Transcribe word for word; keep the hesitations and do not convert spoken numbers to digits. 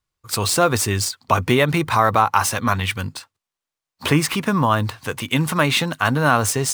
or services by B N P Paribas Asset Management. Please keep in mind that the information and analysis